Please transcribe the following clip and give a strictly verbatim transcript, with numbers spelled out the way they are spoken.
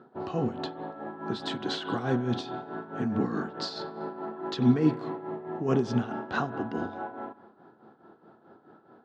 poet was to describe it in words, to make what is not palpable